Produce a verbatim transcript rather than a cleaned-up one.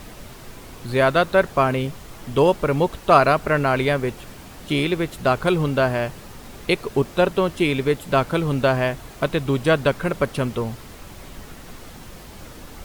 ਜ਼ਿਆਦਾਤਰ ਪਾਣੀ ਦੋ ਪ੍ਰਮੁੱਖ ਧਾਰਾ ਪ੍ਰਣਾਲੀਆਂ ਵਿੱਚ ਝੀਲ ਵਿੱਚ ਦਾਖਲ ਹੁੰਦਾ ਹੈ, ਇੱਕ ਉੱਤਰ ਤੋਂ ਝੀਲ ਵਿੱਚ ਦਾਖਲ ਹੁੰਦਾ ਹੈ ਅਤੇ ਦੂਜਾ ਦੱਖਣ ਪੱਛਮ ਤੋਂ।